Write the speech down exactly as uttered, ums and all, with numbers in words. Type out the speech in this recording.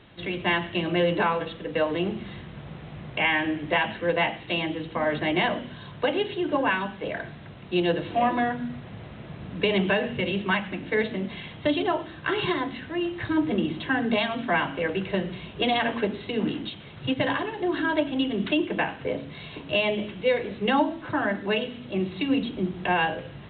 Street's asking a million dollars for the building, and that's where that stands as far as I know. But if you go out there, you know, the former, been in both cities, Mike McPherson, says, you know, I had three companies turned down for out there because inadequate sewage. He said, I don't know how they can even think about this. And there is no current waste and sewage in, uh,